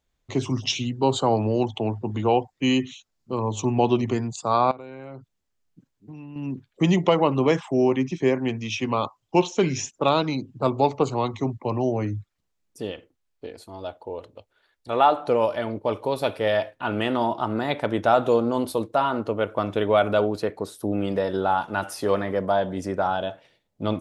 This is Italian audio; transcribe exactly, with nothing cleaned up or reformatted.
Anche sul cibo siamo molto molto bigotti, eh, sul modo di pensare. Mm, quindi poi quando vai fuori ti fermi e dici, ma forse gli strani talvolta siamo anche un po' noi. Sì, sì, sono d'accordo. Tra l'altro è un qualcosa che almeno a me è capitato non soltanto per quanto riguarda usi e costumi della nazione che vai a visitare. Non-